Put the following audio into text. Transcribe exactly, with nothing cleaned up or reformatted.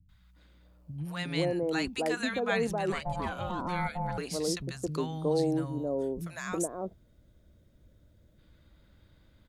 women, like, because everybody's been like, you know, their relationship is goals, you know, from the outside.